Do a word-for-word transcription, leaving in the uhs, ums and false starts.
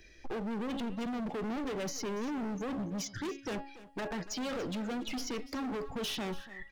au bureau du démembrement de la C E N au niveau du district à partir du vingt-huit septembre prochain.